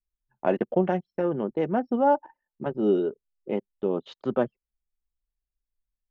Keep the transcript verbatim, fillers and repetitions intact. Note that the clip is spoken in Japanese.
あれで混乱しちゃうので、まずは、まず、えっと、出馬